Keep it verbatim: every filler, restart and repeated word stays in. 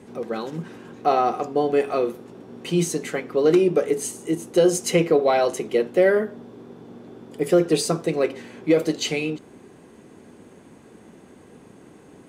a realm, uh, a moment of peace and tranquility, but it's it does take a while to get there. I feel like there's something like you have to change